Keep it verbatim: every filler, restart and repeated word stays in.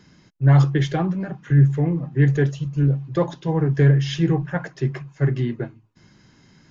Nach bestandener Prüfung wird der Titel "Doktor der Chiropraktik" vergeben.